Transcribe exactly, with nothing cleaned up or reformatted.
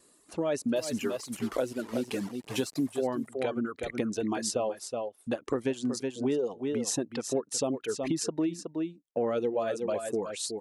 Authorized messenger, messenger from President Lincoln, Lincoln just informed just Governor Pickens and myself, myself that provisions, provisions will, will be sent to Fort Sumter peaceably, peaceably or otherwise, or otherwise by force. By force.